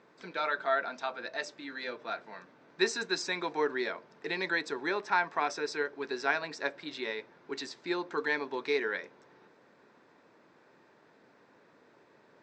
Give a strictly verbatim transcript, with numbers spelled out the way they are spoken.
daughter card on top of the S B Rio platform. This is the single board Rio. It integrates a real-time processor with a Xilinx F P G A, which is field programmable gate array.